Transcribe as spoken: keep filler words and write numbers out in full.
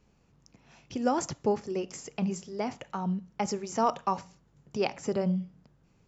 He lost both legs and his left arm as a result of the accident